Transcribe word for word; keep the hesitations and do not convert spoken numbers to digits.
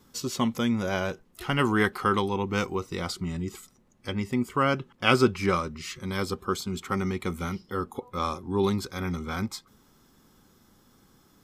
This is something that kind of reoccurred a little bit with the Ask Me Anything. anything thread. As a judge and as a person who's trying to make event or uh, rulings at an event,